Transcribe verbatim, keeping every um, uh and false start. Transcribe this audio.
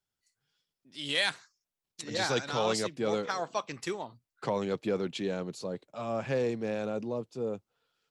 Yeah. Yeah. Just like calling up the other power fucking to him. Calling up the other G M. It's like, uh, hey man, I'd love to